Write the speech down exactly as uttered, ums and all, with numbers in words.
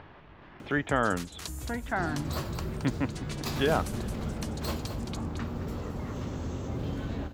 Three turns. Three turns. Yeah.